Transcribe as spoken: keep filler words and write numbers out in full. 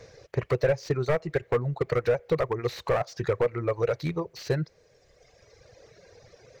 per poter essere usati per qualunque progetto, da quello scolastico a quello lavorativo, senza